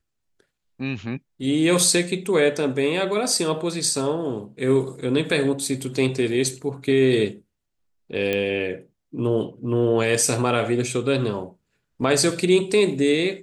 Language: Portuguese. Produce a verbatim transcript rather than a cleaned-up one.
Uhum. E eu sei que tu é também. Agora sim, uma posição. Eu, eu nem pergunto se tu tem interesse, porque não, não é essas maravilhas todas, não. Mas eu queria entender